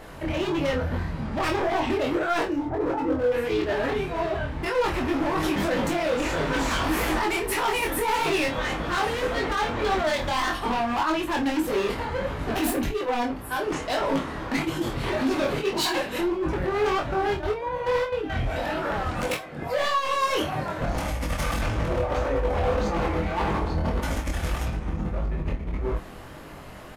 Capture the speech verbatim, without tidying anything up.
An alien! Why do I hit run? I feel like I've been walking for a day. An entire day! How do you think I feel right now? Well, Ali's had no sleep. Because of Pete once. Ali's ill. Pete should come to go out, boy. Yay! Yay!